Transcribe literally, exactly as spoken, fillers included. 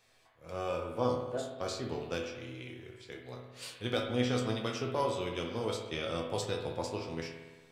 А, вам Да. спасибо, удачи и всех благ. Ребят, мы сейчас на небольшую паузу уйдем, новости, а после этого послушаем еще